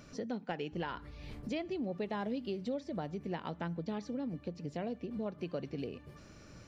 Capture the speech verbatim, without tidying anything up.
से धक्का देथिला जेंथि मोपेट आरोही के जोर से बाजिथिला आ तांको झारसुगुड़ा मुख्य चिकित्सालय भर्ती करथिले।